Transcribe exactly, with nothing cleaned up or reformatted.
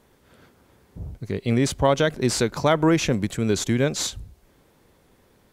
Okay, in this project, it's a collaboration between the students.